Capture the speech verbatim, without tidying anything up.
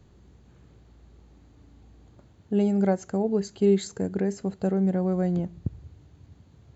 ленинградская область киришская грэс во второй мировой войне